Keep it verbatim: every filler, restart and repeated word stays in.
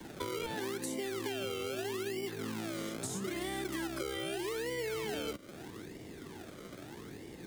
全地全都归于